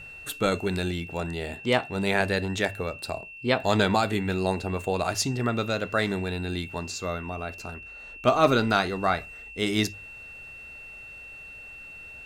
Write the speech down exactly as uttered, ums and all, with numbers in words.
Wolfsburg win the league one year. Yeah. When they had Edin Dzeko up top. Yep. Oh no, it might have even been a long time before that. I seem to remember Werder Bremen winning the league once as well in my lifetime. But other than that, you're right. It is